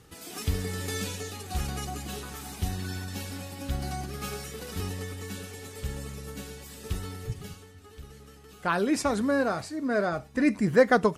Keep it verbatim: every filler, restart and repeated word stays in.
Καλή σας μέρα. Σήμερα Τρίτη δέκατο